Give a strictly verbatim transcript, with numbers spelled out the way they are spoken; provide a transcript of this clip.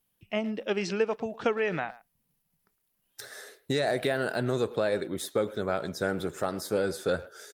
end of his Liverpool career, Matt? Yeah, again, another player that we've spoken about in terms of transfers for